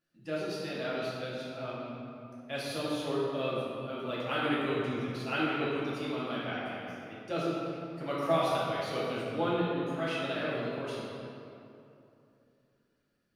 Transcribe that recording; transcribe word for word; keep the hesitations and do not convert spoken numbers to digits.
Doesn't stand out as as, um, as some sort of of, like, "I'm gonna go do this. I'm gonna go put the team on my back," kinda thing. It doesn't come across that way, so if there's one impression that I have over the course of